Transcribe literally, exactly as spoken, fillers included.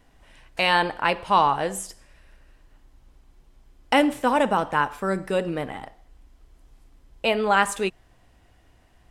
And I paused and thought about that for a good minute. In last week,